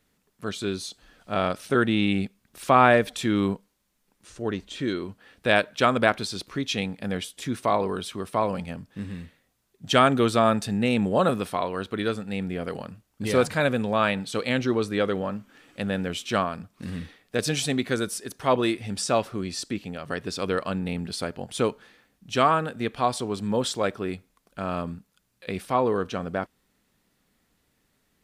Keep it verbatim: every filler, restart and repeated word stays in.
verses uh, thirty-five to forty-two, that John the Baptist is preaching and there's two followers who are following him. Mm-hmm. John goes on to name one of the followers, but he doesn't name the other one. Yeah. So it's kind of in line. So Andrew was the other one, and then there's John. Mm-hmm. That's interesting because it's it's probably himself who he's speaking of, right? This other unnamed disciple. So John the Apostle was most likely um, a follower of John the Baptist.